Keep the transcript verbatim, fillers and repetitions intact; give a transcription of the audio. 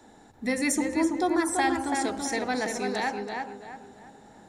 Desde su punto más alto se observa la ciudad